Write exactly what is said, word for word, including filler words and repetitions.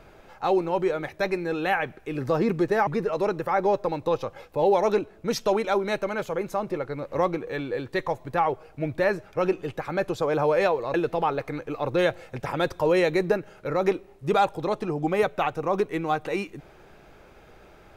او ان هو بيبقى محتاج ان اللاعب الظهير بتاعه يجيد الادوار الدفاعيه جوه ال تمنتاشر، فهو راجل مش طويل قوي مية وتمانية وسبعين سم، لكن راجل التيك اوف بتاعه ممتاز، راجل التحاماته سواء الهوائيه او الارضيه طبعا، لكن الارضيه التحامات قويه جدا. الراجل دي بقى القدرات الهجوميه بتاعه الراجل، انه هتلاقيه